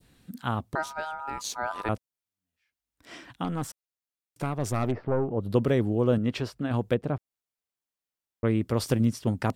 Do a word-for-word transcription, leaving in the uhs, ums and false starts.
a Anna sa stáva závislou od dobrej vôle nečestného Petra, ktorý prostredníctvom kap